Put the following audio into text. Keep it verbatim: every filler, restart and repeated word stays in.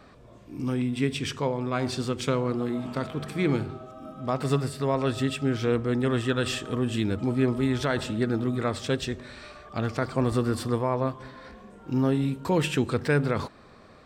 No i dzieci, szkoła online się zaczęła, no i tak tu tkwimy. Beata zadecydowała z dziećmi, żeby nie rozdzielać rodziny. Mówiłem, wyjeżdżajcie, jeden, drugi raz, trzeci, ale tak ona zadecydowała. No i kościół, katedra.